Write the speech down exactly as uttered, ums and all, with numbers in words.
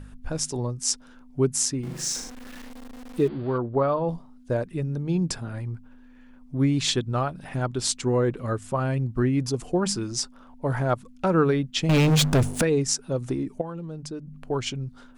pestilence would cease. It were well that in the meantime we should not have destroyed our fine breeds of horses, or have utterly changed the face of the ornamented portion